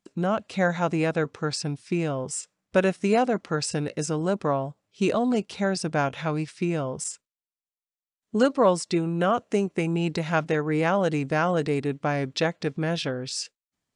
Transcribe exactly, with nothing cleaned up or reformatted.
not care how the other person feels, but if the other person is a liberal, he only cares about how he feels. Liberals do not think they need to have their reality validated by objective measures.